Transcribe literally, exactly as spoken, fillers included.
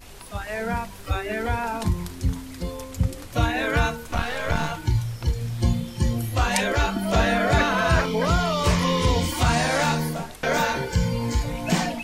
Fire up, fire up. Fire up, fire up. Fire up, fire up. Whoa.